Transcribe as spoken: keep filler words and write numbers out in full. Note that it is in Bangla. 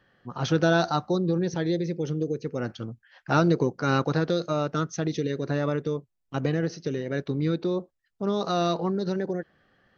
আসলে তারা আহ, কোন ধরনের শাড়িটা বেশি পছন্দ করছে পরার জন্য। কারণ দেখো কা- কোথায় তো আহ, তাঁত শাড়ি চলে, কোথায় আবার তো আহ, বেনারসি চলে। এবারে তুমি হয়তো কোনো আহ, অন্য ধরনের কোনো